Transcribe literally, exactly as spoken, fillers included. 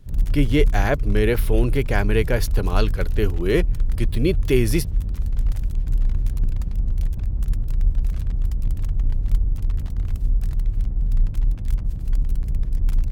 کہ یہ ایپ میرے فون کے کیمرے کا استعمال کرتے ہوئے کتنی تیزی